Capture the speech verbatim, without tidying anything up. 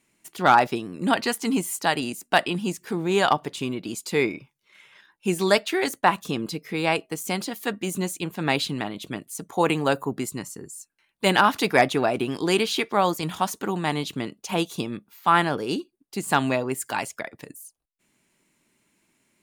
thriving, not just in his studies, but in his career opportunities too. His lecturers back him to create the Centre for Business Information Management, supporting local businesses. Then after graduating, leadership roles in hospital management take him, finally, to somewhere with skyscrapers.